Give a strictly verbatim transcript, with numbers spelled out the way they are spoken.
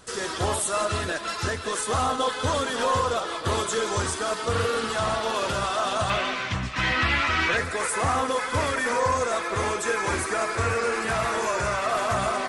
Posavine, preko slavnog koridora, dođe vojska Prnjavora. Preko slavnog koridora, prođe vojska Prnjavora.